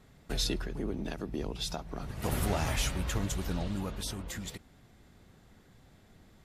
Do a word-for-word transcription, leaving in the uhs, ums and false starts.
My secret, we would never be able to stop running. The Flash returns with an all-new episode Tuesday.